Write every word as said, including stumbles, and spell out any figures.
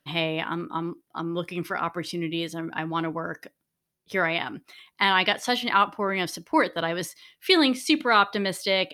hey, I'm I'm I'm looking for opportunities. I'm, I want to work. Here I am. And I got such an outpouring of support that I was feeling super optimistic.